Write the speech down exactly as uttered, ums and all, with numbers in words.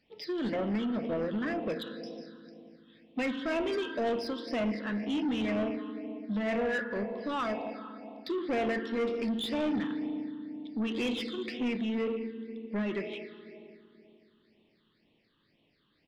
to learning a foreign language. My family also sends an email, letter, or card to relatives in China. We each contribute, write a few